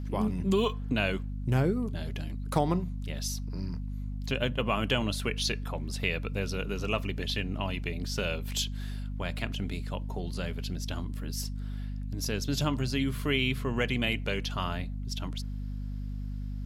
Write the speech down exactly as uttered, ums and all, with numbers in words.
One. No. No? No, don't. Common? Yes. Mm. I don't want to switch sitcoms here, but there's a there's a lovely bit in Are You Being Served where Captain Peacock calls over to Mister Humphreys and says, Mister Humphreys, are you free for a ready-made bow tie? Mister Humphreys...